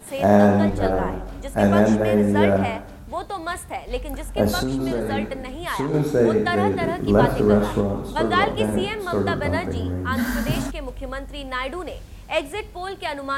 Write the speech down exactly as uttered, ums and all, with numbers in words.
से दंगल चल रहा है, जिसके पक्ष में रिजल्ट है वो तो मस्त है, लेकिन जिसके पक्ष में रिजल्ट नहीं आया वो तरह तरह की बातें कर रहा है। बंगाल की सीएम ममता बनर्जी, आंध्र प्रदेश के मुख्यमंत्री नायडू ने एग्जिट पोल के अनुमान